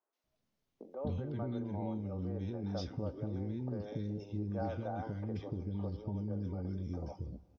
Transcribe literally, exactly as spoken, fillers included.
Dopo il Dopo il matrimonio matrimonio venne venne saltuariamente saltuariamente indicata indicata anche anche come come cognome cognome da Enrico. Enrico.